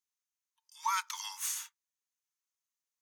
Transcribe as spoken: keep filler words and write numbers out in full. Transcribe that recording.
Ohr drauf.